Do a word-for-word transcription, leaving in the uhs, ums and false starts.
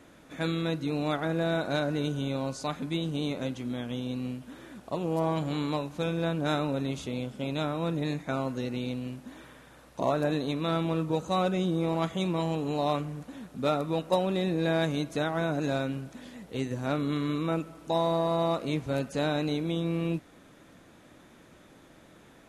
محمد وعلى آله وصحبه أجمعين. اللهم اغفر لنا ولشيخنا وللحاضرين. قال الإمام البخاري رحمه الله: باب قول الله تعالى: إذ هم الطائفتان منكم